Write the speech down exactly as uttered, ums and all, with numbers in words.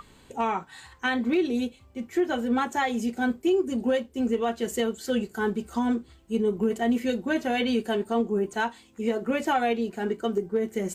are. And really, the truth of the matter is, you can think the great things about yourself so you can become, you know, great. And if you're great already, you can become greater. If you're greater already, you can become the greatest.